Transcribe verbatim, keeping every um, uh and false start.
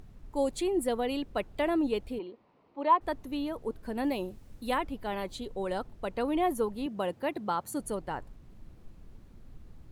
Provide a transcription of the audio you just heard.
कोचीन जवळील पट्टणम येथील पुरातत्त्वीय उत्खनने या ठिकाणाची ओळख पटविण्याजोगी बळकट बाब सुचवतात.